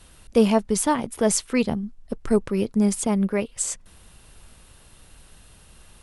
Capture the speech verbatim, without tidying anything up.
They have besides less freedom, appropriateness, and grace.